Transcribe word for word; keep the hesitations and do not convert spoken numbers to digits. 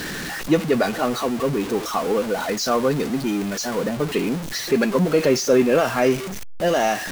giúp cho bản thân không có bị tụt hậu lại so với những cái gì mà xã hội đang phát triển. Thì mình có một cái case study nữa là hay, tức là